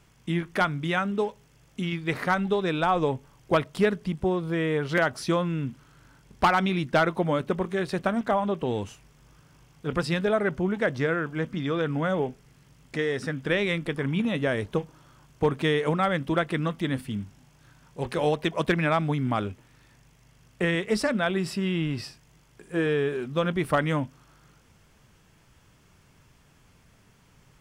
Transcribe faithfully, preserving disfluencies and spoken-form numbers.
ir cambiando y dejando de lado cualquier tipo de reacción paramilitar como este, porque se están acabando todos. El presidente de la República ayer les pidió de nuevo que se entreguen, que termine ya esto, porque es una aventura que no tiene fin, o, que, o, te, o terminará muy mal. Eh, ese análisis, eh, don Epifanio,